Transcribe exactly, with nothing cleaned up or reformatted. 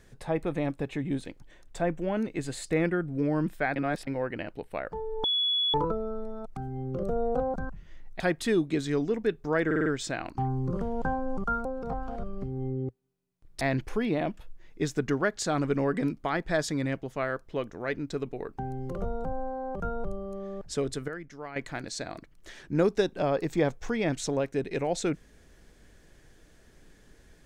type of amp that you're using. Type one is a standard warm fat ionizing organ amplifier. Type two gives you a little bit brighter sound. And preamp is the direct sound of an organ bypassing an amplifier plugged right into the board. So it's a very dry kind of sound. Note that uh, if you have preamp selected, it also